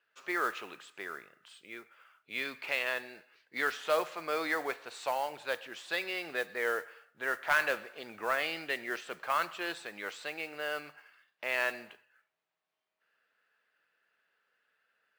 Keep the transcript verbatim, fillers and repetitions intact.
spiritual experience. You, you can, you're so familiar with the songs that you're singing that they're, they're kind of ingrained in your subconscious and you're singing them, and